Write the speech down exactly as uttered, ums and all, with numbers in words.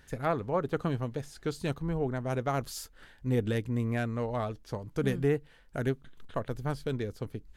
ser allvarligt. Jag kommer från västkusten. Jag kommer ihåg när vi hade varvsnedläggningen och allt sånt. Och det, mm. det, ja, det är klart att det fanns en del som fick